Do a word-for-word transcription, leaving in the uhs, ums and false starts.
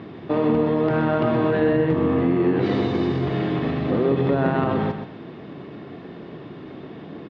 Oh, how it feels about